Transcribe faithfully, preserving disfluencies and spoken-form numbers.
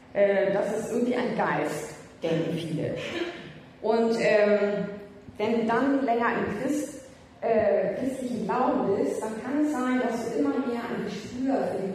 äh, das ist irgendwie ein Geist, denken viele. Und ähm, wenn du dann länger im Christ, äh, christlichen Glauben bist, dann kann es sein, dass du immer mehr ein Gespür für die